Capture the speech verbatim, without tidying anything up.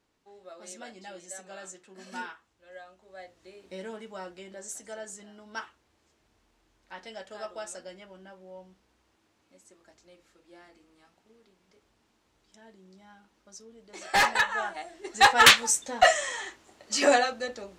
Osimanyi nawe zisigala zituluma. Era oli bwagenda zisigala zinnuma. Ate nga toba kwasaganye bonna bwomu. Ese bukati n'ebifo byalinnya nkuwulidde. Byalinya. Oziwulidde zikamaga. Zi five star. Jwala gato